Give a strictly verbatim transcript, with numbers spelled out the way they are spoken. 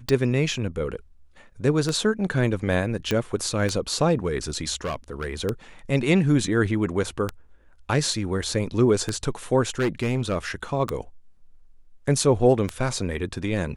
divination about it. There was a certain kind of man that Jeff would size up sideways as he stropped the razor, and in whose ear he would whisper, "I see where Saint Louis has took four straight games off Chicago." And so hold him fascinated to the end.